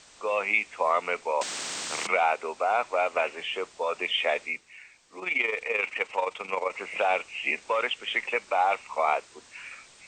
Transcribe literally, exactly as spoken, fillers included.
گاهی توأم با رعد و برق و وزش باد شدید. روی ارتفاعات و نقاط سردسیر بارش به شکل برف خواهد بود.